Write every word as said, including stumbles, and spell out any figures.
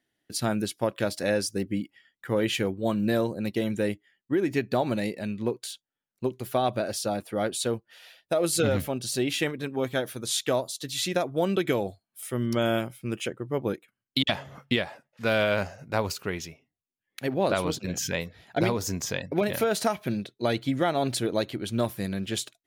the time this podcast airs, they beat Croatia one nil in a game they really did dominate and looked looked the far better side throughout. So that was uh, mm-hmm. fun to see. Shame it didn't work out for the Scots. Did you see that wonder goal from uh, from the Czech Republic? Yeah, yeah. The that was crazy. It was. That was insane. It? I that mean, was insane. When yeah. it first happened, like he ran onto it like it was nothing and just